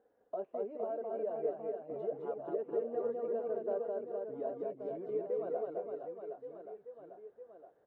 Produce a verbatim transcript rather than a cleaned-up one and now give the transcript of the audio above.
असेही भारतीय आहेत जे आपल्या सैन्यावर टीका करतात याची चीड येते मला.